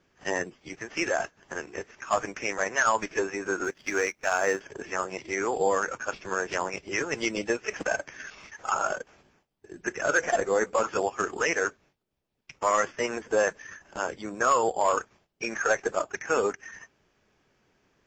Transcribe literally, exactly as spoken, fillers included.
And you can see that. And it's causing pain right now because either the Q A guy is, is yelling at you or a customer is yelling at you, and you need to fix that. Uh, the other category, bugs that will hurt later, are things that uh, you know are incorrect about the code,